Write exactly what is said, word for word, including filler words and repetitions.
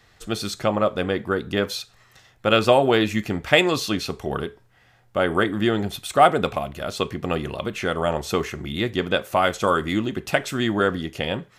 Christmas is coming up. They make great gifts. But as always, you can painlessly support it by rate, reviewing, and subscribing to the podcast. Let people know you love it. Share it around on social media. Give it that five-star review. Leave a text review wherever you can.